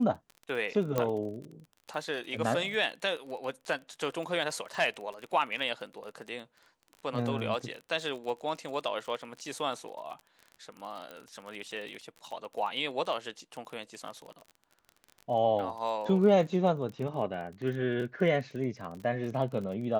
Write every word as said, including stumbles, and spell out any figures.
的。对，这个它是一个分院，但我我在这中科院它所太多了，就挂名的也很多，肯定不能都了解。嗯、但是我光听我导师说什么计算所，什么什么有些有些不好的挂，因为我导师是中科院计算所的。哦，然后中科院计算所挺好的，就是科研实力强，但是他可能遇到